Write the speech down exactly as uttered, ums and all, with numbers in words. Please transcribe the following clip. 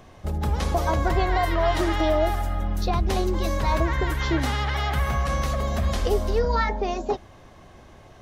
For begin the more details, check link in the description. If you are facing